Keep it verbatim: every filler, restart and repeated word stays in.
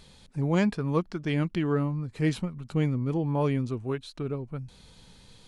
They went and looked at the empty room, the casement between the middle mullions of which stood open.